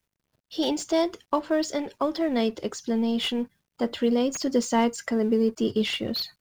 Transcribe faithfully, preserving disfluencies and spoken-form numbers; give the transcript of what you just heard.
He instead offers an alternate explanation that relates to the site's scalability issues.